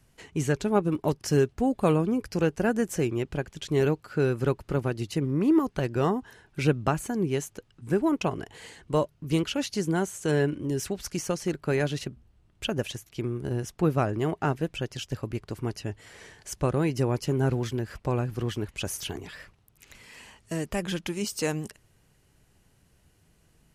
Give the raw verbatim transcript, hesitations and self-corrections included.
I zaczęłabym od półkolonii, które tradycyjnie praktycznie rok w rok prowadzicie, mimo tego, że basen jest wyłączony. Bo większości z nas Słupski Sosir kojarzy się przede wszystkim z pływalnią, a wy przecież tych obiektów macie sporo i działacie na różnych polach, w różnych przestrzeniach. Tak, rzeczywiście.